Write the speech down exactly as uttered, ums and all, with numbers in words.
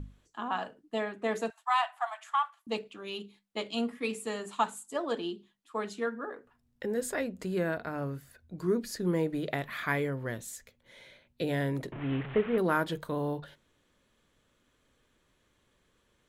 Uh, there, there's a threat from a Trump victory that increases hostility towards your group. And this idea of groups who may be at higher risk and the physiological